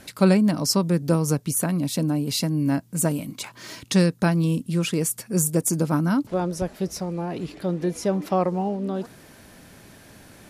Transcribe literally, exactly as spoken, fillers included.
kolejne osoby do zapisania się na jesienne zajęcia. Czy pani już jest zdecydowana? Byłam zachwycona ich kondycją, formą. No i